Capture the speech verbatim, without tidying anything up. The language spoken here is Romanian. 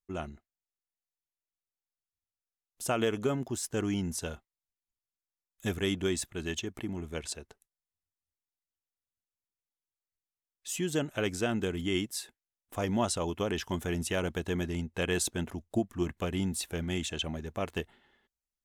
plan. Să alergăm cu stăruință. Evrei doisprezece, primul verset. Susan Alexander Yates, faimoasă autoare și conferențiară pe teme de interes pentru cupluri, părinți, femei și așa mai departe,